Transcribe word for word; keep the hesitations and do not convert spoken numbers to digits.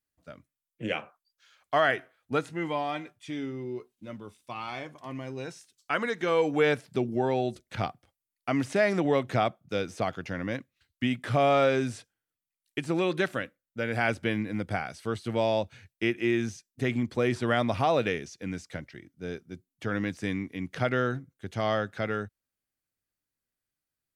them. Yeah. All right. Let's move on to number five on my list. I'm going to go with the World Cup. I'm saying the World Cup, the soccer tournament, because it's a little different than it has been in the past. First of all, it is taking place around the holidays in this country. The the tournament's in, in Qatar, Qatar, Qatar.